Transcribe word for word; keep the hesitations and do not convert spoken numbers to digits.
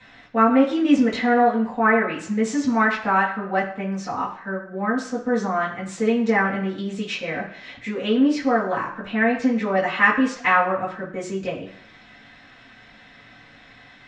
While making these maternal inquiries, Missus March got her wet things off, her warm slippers on, and sitting down in the easy chair, drew Amy to her lap, preparing to enjoy the happiest hour of her busy day.